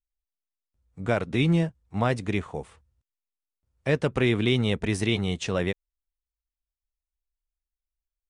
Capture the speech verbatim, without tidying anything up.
Гордыня – мать грехов. Это проявление презрения человека